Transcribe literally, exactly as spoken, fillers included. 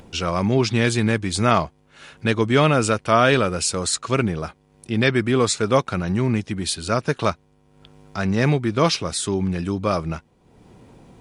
A muž njezin ne bi znao, nego bi ona zatajila da se oskvrnila i ne bi bilo svedoka na nju, niti bi se zatekla, a njemu bi došla sumnja ljubavna.